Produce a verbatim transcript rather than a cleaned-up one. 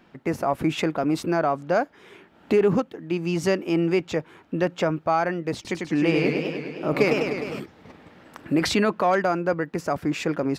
It is official commissioner of the Tirhut division in which the Champaran district lay. Okay. Next, you know, called on the British official commissioner.